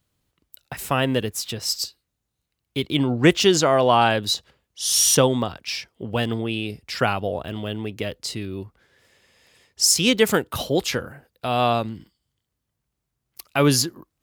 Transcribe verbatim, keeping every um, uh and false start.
I find that it's just, it enriches our lives so much when we travel and when we get to see a different culture. Um, I was